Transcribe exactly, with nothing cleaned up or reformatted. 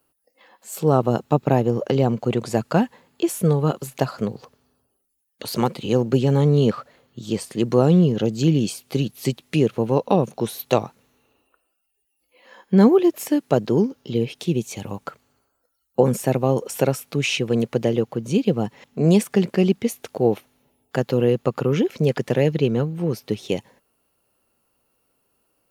Слава поправил лямку рюкзака и снова вздохнул. Посмотрел бы я на них, если бы они родились тридцать первого августа. На улице подул легкий ветерок. Он сорвал с растущего неподалеку дерева несколько лепестков, которые, покружив некоторое время в воздухе,